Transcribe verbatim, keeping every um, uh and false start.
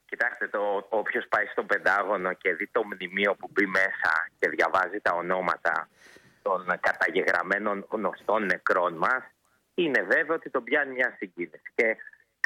Κοιτάξτε, το, όποιος πάει στο Πεντάγωνο και δει το μνημείο που μπει μέσα και διαβάζει τα ονόματα των καταγεγραμμένων γνωστών νεκρών μας, είναι βέβαιο ότι τον πιάνει μια συγκίνηση. Και